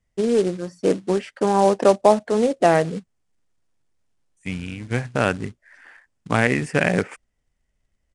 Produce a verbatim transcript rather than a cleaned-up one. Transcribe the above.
e você busca uma outra oportunidade. Sim, verdade. Mas é,